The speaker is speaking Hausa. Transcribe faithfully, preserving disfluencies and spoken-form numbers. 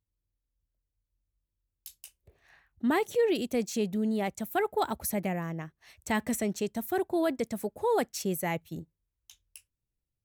Mercury ita ce duniya ta farko a kusa da Rana. Ta kasance ta farko wadda ta fi kowacce zafi.